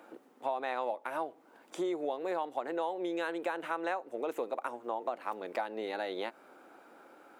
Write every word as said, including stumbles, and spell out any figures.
พ่อแม่เขาบอกอ้าวขี้หวงไม่ยอมผ่อนให้น้องมีงานมีการทำแล้วผมก็เลยสวนกับเอ้าน้องก็ทำเหมือนกันนี่อะไรอย่างเงี้ย